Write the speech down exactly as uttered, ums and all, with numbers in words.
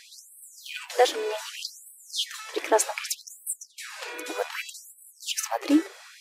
Даже мне прекрасно. Вот, смотри.